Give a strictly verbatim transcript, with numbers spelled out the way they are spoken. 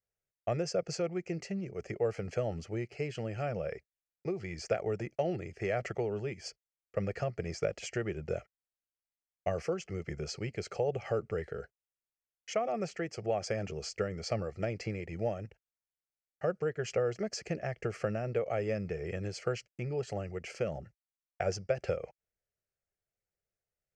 On this episode, we continue with the orphan films we occasionally highlight, movies that were the only theatrical release from the companies that distributed them. Our first movie this week is called Heartbreaker. Shot on the streets of Los Angeles during the summer of nineteen eighty-one, Heartbreaker stars Mexican actor Fernando Allende in his first English-language film, as Beto.